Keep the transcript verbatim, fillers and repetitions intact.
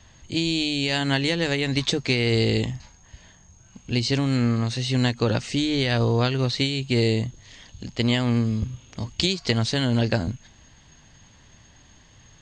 Y a Analia le habían dicho que le hicieron, no sé si una ecografía o algo así, que tenía un, unos quistes, no sé, no, no alcan-